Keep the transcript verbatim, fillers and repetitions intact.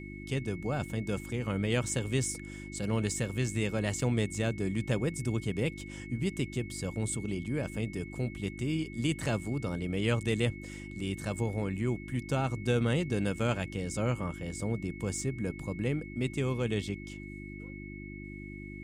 quai de bois afin d'offrir un meilleur service. Selon le service des relations médias de l'Outaouais d'Hydro-Québec, huit équipes seront sur les lieux afin de compléter les travaux dans les meilleurs délais. Les travaux auront lieu au plus tard demain de neuf heures à quinze heures en raison des possibles problèmes météorologiques.